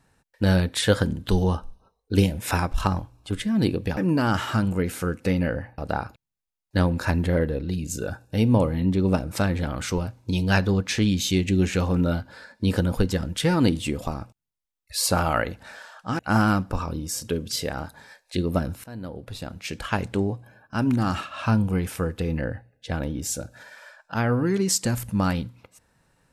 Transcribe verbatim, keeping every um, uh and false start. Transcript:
那吃很多，脸发胖，就这样的一个表现。I'm not hungry for dinner 表达。那我们看这儿的例子，诶，某人这个晚饭上说你应该多吃一些，这个时候呢你可能会讲这样的一句话 Sorry 啊, 啊不好意思，对不起啊，这个晚饭呢我不想吃太多， I'm not hungry for dinner 这样的意思。I really stuffed my